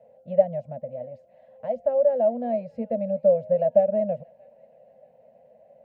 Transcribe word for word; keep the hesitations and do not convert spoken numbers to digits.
y daños materiales. A esta hora, a la una y siete minutos de la tarde, nos...